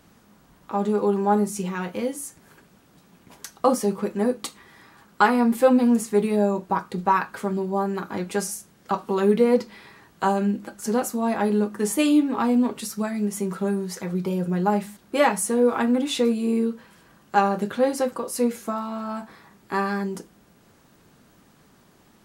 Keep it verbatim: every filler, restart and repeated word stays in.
I'll do it all in one and see how it is. Also, quick note, I am filming this video back to back from the one that I've just uploaded, um, so that's why I look the same. I am not just wearing the same clothes every day of my life. Yeah, so I'm going to show you uh, the clothes I've got so far, and